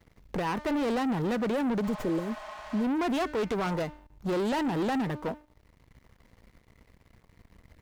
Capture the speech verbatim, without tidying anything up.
பிரார்த்தனை எல்லாம் நல்லபடியா முடிஞ்சுச்சுல்ல? நிம்மதியா போயிட்டு வாங்க, எல்லாம் நல்லா நடக்கும்.